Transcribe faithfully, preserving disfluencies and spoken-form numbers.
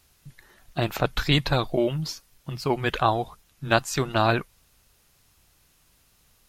Ein Vertreter Roms und somit auch "national